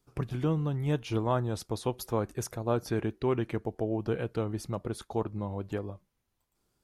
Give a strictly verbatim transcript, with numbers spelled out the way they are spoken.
Определенно нет желания способствовать эскалации риторики по поводу этого весьма прискорбного дела.